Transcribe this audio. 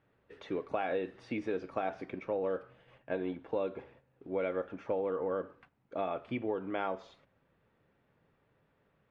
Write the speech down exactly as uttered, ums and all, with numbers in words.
to a class. It sees it as a classic controller, and then you plug whatever controller or uh, keyboard and mouse